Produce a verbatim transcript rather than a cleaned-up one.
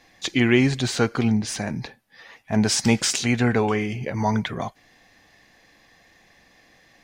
It erased a circle in the sand, and the snake slithered away among the rocks.